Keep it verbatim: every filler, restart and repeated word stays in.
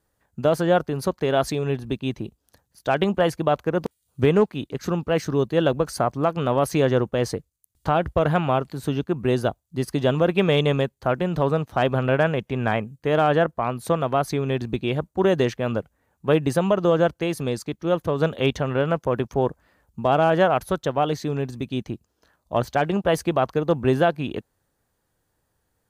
दस हज़ार तीन सौ तेरासी यूनिट्स बिकी थी। स्टार्टिंग प्राइस की बात करें तो वेनो की एक शोरूम प्राइस शुरू होती है लगभग सात लाख नवासी हज़ार रुपये से। थर्ड पर है मारुति सुजुकी ब्रेजा, जिसकी जनवरी के महीने में thirteen thousand five hundred and eighty nine तेरह हज़ार पाँच सौ नवासी यूनिट्स बिकी है पूरे देश के अंदर। वही दिसंबर दो हज़ार तेईस में इसकी twelve thousand eight hundred and forty four बारह हज़ार आठ सौ चवालीस यूनिट्स बिकी थी। और स्टार्टिंग प्राइस की बात करें तो ब्रेजा की